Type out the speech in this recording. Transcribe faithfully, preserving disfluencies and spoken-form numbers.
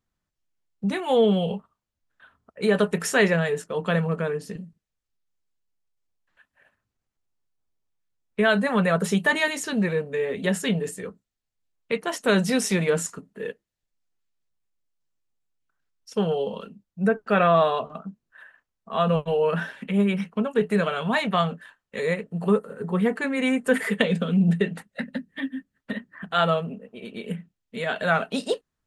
でも、いや、だって臭いじゃないですか。お金もかかるし。いや、でもね、私イタリアに住んでるんで安いんですよ。下手したらジュースより安くって。そう。だから、あの、えーこんなこと言っていいのかな毎晩、えー、ごごひゃくミリリットルくらい飲んでて、あの、い、いや、あい、一